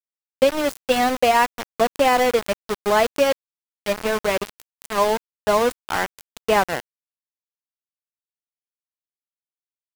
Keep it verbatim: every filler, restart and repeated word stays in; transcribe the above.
Then you stand back and look at it, and if you like it, then you're ready to sew those parts together.